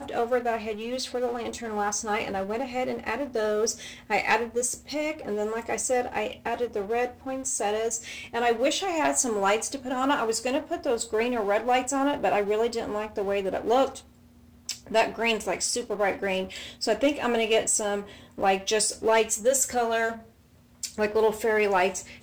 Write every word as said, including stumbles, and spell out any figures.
over that I had used for the lantern last night, and I went ahead and added those. I added this pick, and then like I said, I added the red poinsettias, and I wish I had some lights to put on it. I was going to put those green or red lights on it, but I really didn't like the way that it looked. That green's like super bright green, so I think I'm going to get some like just lights this color, like little fairy lights,